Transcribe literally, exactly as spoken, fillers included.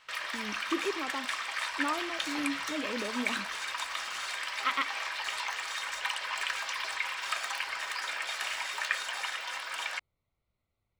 chín ít hả ta? Nói nó nó vậy được không vậy? À, à.